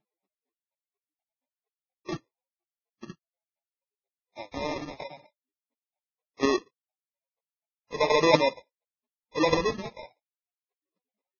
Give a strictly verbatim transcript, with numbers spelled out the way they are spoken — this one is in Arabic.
الأغلبية الأغلبية